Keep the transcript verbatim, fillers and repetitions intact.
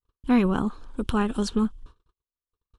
"Very well," replied Ozma.